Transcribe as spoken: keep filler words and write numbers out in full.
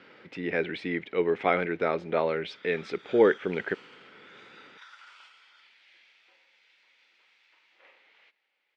T has received over five hundred thousand dollars in support from the crypto